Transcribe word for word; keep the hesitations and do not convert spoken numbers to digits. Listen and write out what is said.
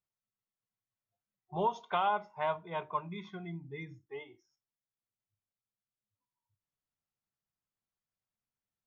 Most cars have air conditioning these days.